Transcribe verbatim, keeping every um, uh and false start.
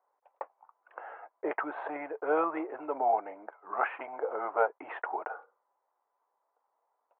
It was seen early in the morning rushing over Eastwood.